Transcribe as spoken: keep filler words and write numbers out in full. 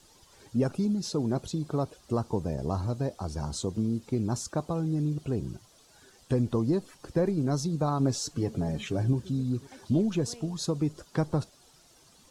jakými jsou například tlakové lahve a zásobníky na skapalněný plyn. Tento jev, který nazýváme zpětné šlehnutí, může způsobit katastrofu.